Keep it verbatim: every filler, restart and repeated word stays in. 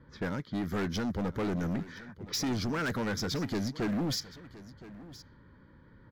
différent, qui est Virgin pour ne pas le nommer, qui s'est joint à la conversation et qui a dit que lui aussi